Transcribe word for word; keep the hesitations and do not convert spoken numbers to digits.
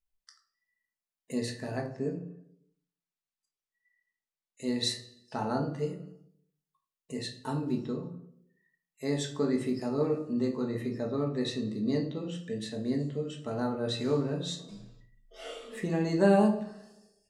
es carácter, es talante, es ámbito, es codificador, decodificador de sentimientos, pensamientos, palabras y obras. Finalidad